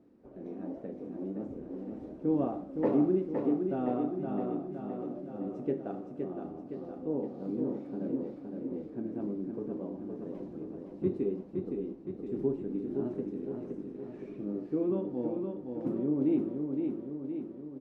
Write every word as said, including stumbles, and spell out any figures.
礼拝したいと思います。今日は今日はリムニチケッタチケッタチケッタチケッタと神様の言葉を話したいと思います。主中主中主中五章にじゅうなな節で今日のように